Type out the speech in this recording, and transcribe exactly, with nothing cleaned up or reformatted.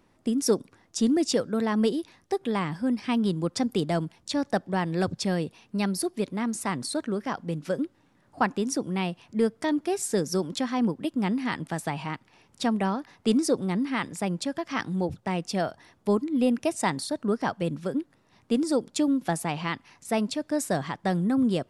tín dụng chín mươi triệu đô la Mỹ, tức là hơn hai nghìn một trăm tỷ đồng cho tập đoàn Lộc Trời nhằm giúp Việt Nam sản xuất lúa gạo bền vững. Khoản tín dụng này được cam kết sử dụng cho hai mục đích ngắn hạn và dài hạn. Trong đó, tín dụng ngắn hạn dành cho các hạng mục tài trợ vốn liên kết sản xuất lúa gạo bền vững. Tín dụng chung và dài hạn dành cho cơ sở hạ tầng nông nghiệp